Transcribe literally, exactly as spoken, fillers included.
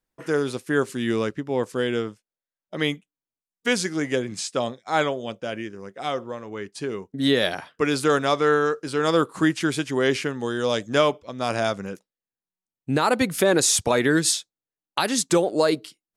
there's a fear for you. Like people are afraid of, I mean, physically getting stung. I don't want that either. Like I would run away too. Yeah. But is there another, is there another creature situation where you're like, nope, I'm not having it? Not a big fan of spiders. I just don't like